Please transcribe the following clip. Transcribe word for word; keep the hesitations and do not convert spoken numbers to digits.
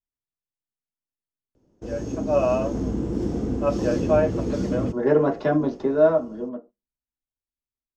يعني شقة يعني شايف من غير ما تكمل كده، من غير ما